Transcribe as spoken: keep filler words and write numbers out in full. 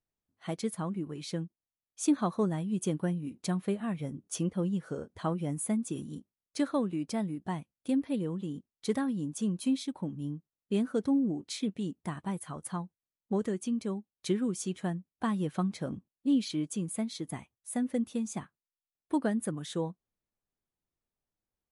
还织草履为生。幸好后来遇见关羽、张飞二人情投意合，桃园三结义。之后屡战屡败，颠沛流离，直到引进军师孔明，联合东吴赤壁，打败曹操，谋得荆州，直入西川，霸业方成，历时近三十载，三分天下。不管怎么说，